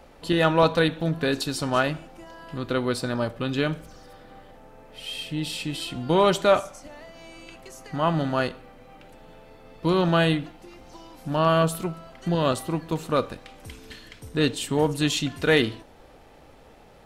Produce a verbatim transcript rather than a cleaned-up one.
Ok, am luat trei puncte, ce să mai... Nu trebuie să ne mai plângem. Și, și, și... Bă, ăștia... Mamă, mai... Bă, mai... M-a strupt... Mă, a strupt-o, frate. Deci, optzeci și trei.